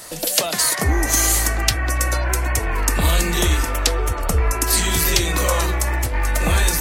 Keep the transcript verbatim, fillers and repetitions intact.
Monday, Tuesday, go.